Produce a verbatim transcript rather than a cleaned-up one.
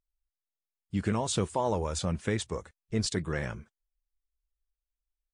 You can also follow us on Facebook, Instagram,